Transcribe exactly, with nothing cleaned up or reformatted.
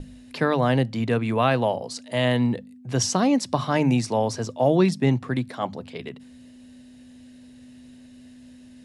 Carolina D W I laws, and the science behind these laws has always been pretty complicated.